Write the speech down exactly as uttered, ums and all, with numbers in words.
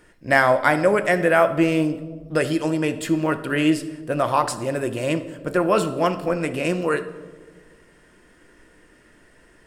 Now, I know it ended out being the Heat only made two more threes than the Hawks at the end of the game, but there was one point in the game where it,